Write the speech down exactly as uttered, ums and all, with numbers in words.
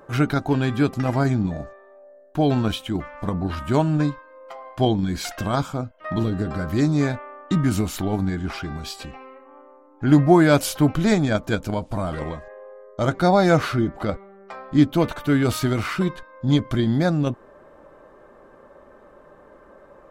же, как он идет на войну, полностью пробужденный, полный страха, благоговения и безусловной решимости. Любое отступление от этого правила – роковая ошибка, и тот, кто ее совершит, непременно